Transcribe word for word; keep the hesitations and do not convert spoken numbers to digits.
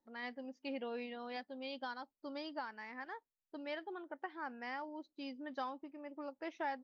करना है, तुम इसकी हीरोइन हो या तुम्हें ही गाना तुम्हें ही गाना है है ना। तो मेरा तो मन करता है हाँ मैं उस चीज में जाऊं, क्योंकि मेरे को लगता है शायद